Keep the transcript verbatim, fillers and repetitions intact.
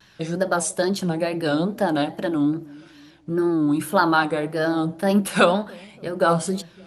Ajuda bastante na garganta, né? Pra não, não inflamar a garganta. Então, eu gosto de